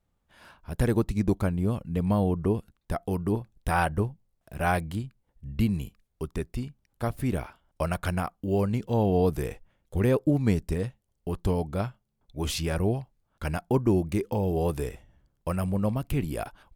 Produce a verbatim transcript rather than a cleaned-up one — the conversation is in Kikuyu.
Hatarĩ gũtigithũkanio nĩ maũndũ ta ũndũ ta andũ, rangi, ndini, ũteti, kabira, ona kana woni o wothe, kũrĩa umĩte, ũtonga, gũciarwo, kana ũndũ ũngĩ o wothe. Ona mũno makĩria,